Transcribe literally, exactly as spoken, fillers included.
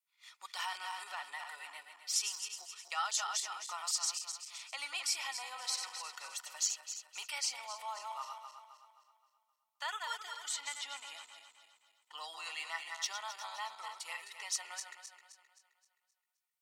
Mutta hän on hyvän näköinen, sinkku ja asuu sinun kanssasi. Eli miksi hän ei ole sinun poikaystäväsi? Mikä sinua vaivaa? Tarkoitatko sinä Johnia? Chloe oli nähnyt Jonathan Lambertia yhteensä noin...